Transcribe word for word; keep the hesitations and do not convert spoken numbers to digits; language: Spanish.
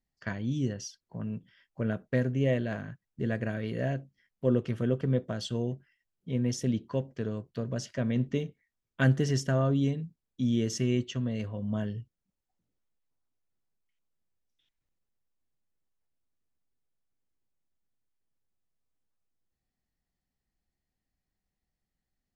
caídas, con, con la pérdida de la, de la gravedad, por lo que fue lo que me pasó en este helicóptero, doctor. Básicamente, antes estaba bien y ese hecho me dejó mal.